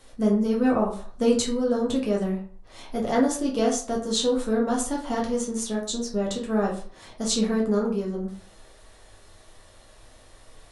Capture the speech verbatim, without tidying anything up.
Then they were off, they two alone together, and Annesley guessed that the chauffeur must have had his instructions where to drive, as she heard none given.